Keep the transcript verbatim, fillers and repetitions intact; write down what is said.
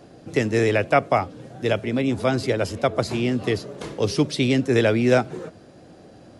Desde la etapa de la primera infancia a las etapas siguientes o subsiguientes de la vida,